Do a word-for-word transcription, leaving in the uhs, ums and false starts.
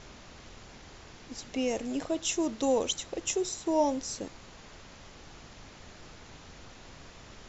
сбер не хочу дождь хочу солнце